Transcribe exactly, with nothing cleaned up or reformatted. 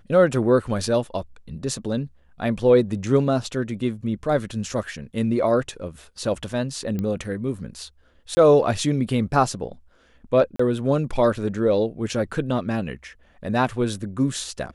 In order to work myself up in discipline, I employed the drill master to give me private instruction in the art of self-defense and military movements. So I soon became passable. But there was one part of the drill which I could not manage, and that was the goose step.